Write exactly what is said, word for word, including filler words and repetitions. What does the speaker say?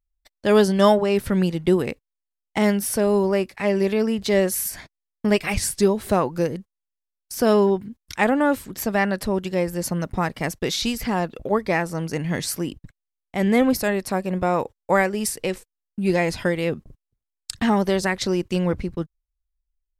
There was no way for me to do it. And so, like, I literally just, like, I still felt good. So, I don't know if Savannah told you guys this on the podcast, but she's had orgasms in her sleep. And then we started talking about, or at least if you guys heard it, how there's actually a thing where people